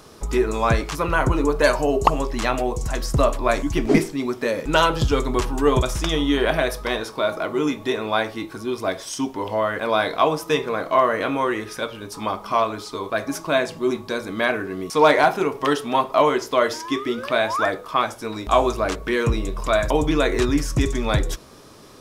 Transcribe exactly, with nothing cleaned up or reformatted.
didn't like, because I'm not really with that whole como te llamo type stuff. Like, you can miss me with that. Nah, I'm just joking, but for real, my senior year, I had a Spanish class. I really didn't like it because it was like super hard. And like, I was thinking like, all right, I'm already accepted into my college, so like this class really doesn't matter to me. So like after the first month, I already started skipping class like constantly. I was like barely in class. I would be like at least skipping like